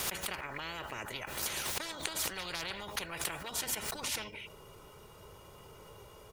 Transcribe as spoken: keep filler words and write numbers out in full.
nuestra amada patria. Juntos lograremos que nuestras voces se escuchen